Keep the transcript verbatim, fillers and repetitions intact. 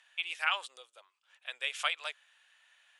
eighty thousand of them, and they fight like